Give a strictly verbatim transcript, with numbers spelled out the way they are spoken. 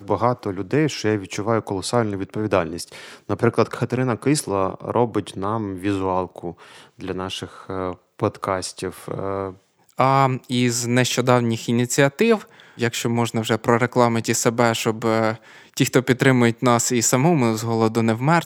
багато людей, що я відчуваю колосальну відповідальність. Наприклад, Катерина Кисла робить нам візуалку для наших е, подкастів. Е, А із нещодавніх ініціатив, якщо можна вже прорекламити себе, щоб ті, хто підтримують нас і самому з голоду не вмер,